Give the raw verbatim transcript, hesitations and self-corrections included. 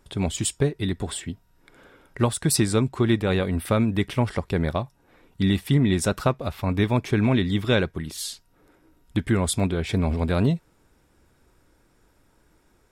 comportement suspect et les poursuit. Lorsque ces hommes collés derrière une femme déclenchent leur caméra, il les filme et les attrape afin d'éventuellement les livrer à la police. Depuis le lancement de la chaîne en juin dernier,